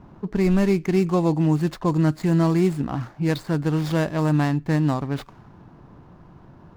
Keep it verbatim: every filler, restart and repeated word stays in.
su primjeri Griegovog muzičkog nacionalizma jer sadrže elemente norveškog